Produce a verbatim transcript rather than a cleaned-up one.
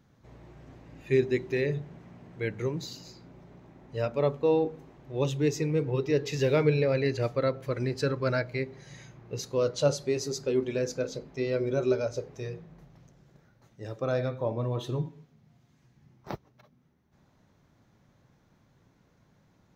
फिर देखते हैं बेडरूम्स। यहाँ पर आपको वॉश बेसिन में बहुत ही अच्छी जगह मिलने वाली है, जहाँ पर आप फर्नीचर बना के उसको अच्छा स्पेस उसका यूटिलाइज़ कर सकते हैं या मिरर लगा सकते हैं। यहाँ पर आएगा कॉमन वॉशरूम।